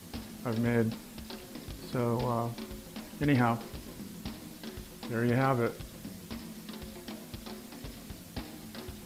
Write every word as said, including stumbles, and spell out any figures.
I've made. So uh, anyhow, there you have it.